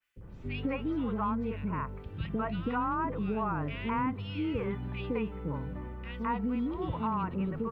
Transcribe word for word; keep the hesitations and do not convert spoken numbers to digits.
Satan was on the attack, but God was and is faithful. As we move on in the book